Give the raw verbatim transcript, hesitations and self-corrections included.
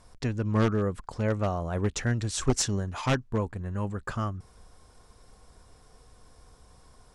After the murder of Clerval, I returned to Switzerland heartbroken and overcome.